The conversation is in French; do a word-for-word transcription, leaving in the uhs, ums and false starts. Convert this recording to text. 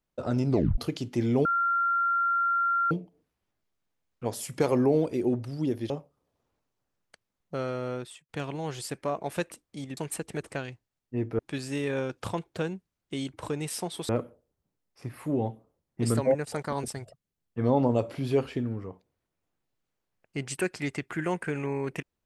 un énorme truc qui était long, genre super long, et au bout, il y avait ça. Euh, super lent, je sais pas. En fait, il est trente-sept mètres carrés. Et bah, Il pesait euh, trente tonnes et il prenait cent soixante. là, c'est fou, hein. Et Et c'était en maintenant, mille neuf cent quarante-cinq. et maintenant, on en a plusieurs chez nous, genre. Et dis-toi qu'il était plus lent que nos